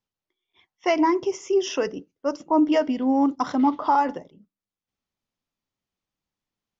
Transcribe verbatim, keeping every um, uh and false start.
فعلا که سیر شدی. لطف کن بیا بیرون، آخه ما کار داریم.